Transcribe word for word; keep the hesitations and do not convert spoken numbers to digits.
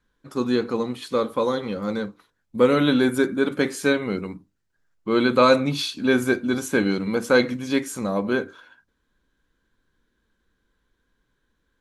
tadı yakalamışlar falan ya. Hani ben öyle lezzetleri pek sevmiyorum. Böyle daha niş lezzetleri seviyorum. Mesela gideceksin abi.